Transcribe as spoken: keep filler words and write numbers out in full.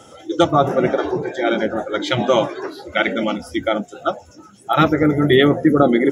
యుద్ధ ప్రాతిపదికన పూర్తి చేయాలనేటువంటి లక్ష్యంతో కార్యక్రమానికి శ్రీకారం చుట్టాం. అర్హత కలిగి ఉండి ఏ వ్యక్తి కూడా మిగిలి